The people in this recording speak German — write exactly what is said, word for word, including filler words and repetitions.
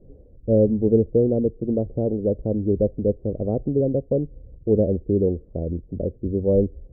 ähm, wo wir eine Stellungnahme zu gemacht haben und gesagt haben, jo, das und das erwarten wir dann davon. Oder Empfehlungen schreiben. Zum Beispiel, wir wollen